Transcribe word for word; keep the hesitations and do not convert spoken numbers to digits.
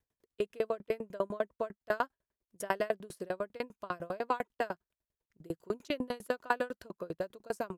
एके वटेन दमट पडटा जाल्यार दुसरे वटेन पारोय वाडटा देखून चेन्नयचो कालोर थकयता तुका सामको.